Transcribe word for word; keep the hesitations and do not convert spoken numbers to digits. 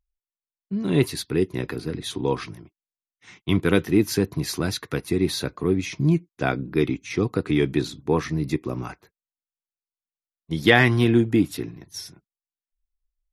Но эти сплетни оказались ложными. Императрица отнеслась к потере сокровищ не так горячо, как ее безбожный дипломат. «Я не любительница.